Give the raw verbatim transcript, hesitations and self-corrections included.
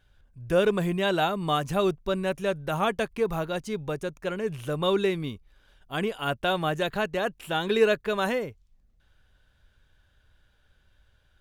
दर महिन्याला माझ्या उत्पन्नातल्या दहा टक्के भागाची बचत करणे जमवलेय मी आणि आता माझ्या खात्यात चांगली रक्कम आहे.